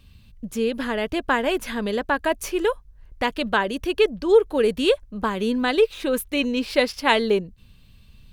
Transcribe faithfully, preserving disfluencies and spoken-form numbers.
যে ভাড়াটে পাড়ায় ঝামেলা পাকাচ্ছিল তাকে বাড়ি থেকে দূর করে দিয়ে বাড়ির মালিক স্বস্তির নিঃশ্বাস ছাড়লেন।